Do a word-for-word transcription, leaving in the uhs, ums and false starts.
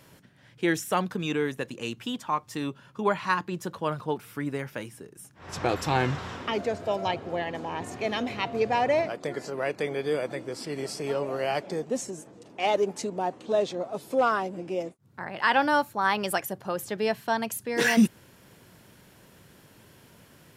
Here's some commuters that the A P talked to who were happy to, quote-unquote, free their faces. It's about time. I just don't like wearing a mask, and I'm happy about it. I think it's the right thing to do. I think the C D C overreacted. This is adding to my pleasure of flying again. All right, I don't know if flying is, like, supposed to be a fun experience.